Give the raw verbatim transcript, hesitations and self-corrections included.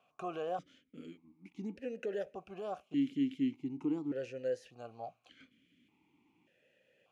colère, euh, qui n'est plus une colère populaire, qui, qui, qui, qui est une colère de la jeunesse finalement.